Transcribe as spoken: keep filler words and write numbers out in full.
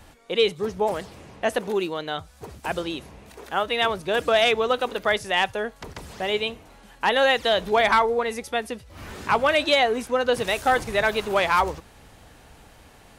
It is Bruce Bowen. That's the booty one, though, I believe. I don't think that one's good, but hey, we'll look up the prices after, if anything. I know that the Dwight Howard one is expensive. I want to get at least one of those event cards, because then I'll get Dwight Howard.